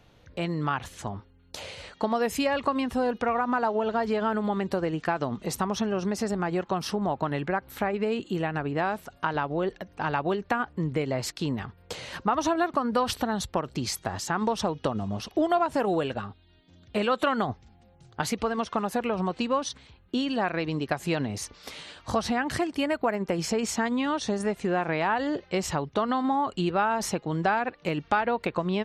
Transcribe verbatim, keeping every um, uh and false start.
en marzo. Como decía al comienzo del programa, la huelga llega en un momento delicado. Estamos en los meses de mayor consumo, con el Black Friday y la Navidad a la, vuel- a la vuelta de la esquina. Vamos a hablar con dos transportistas, ambos autónomos. Uno va a hacer huelga, el otro no. Así podemos conocer los motivos y las reivindicaciones. José Ángel tiene cuarenta y seis años, es de Ciudad Real, es autónomo y va a secundar el paro que comienza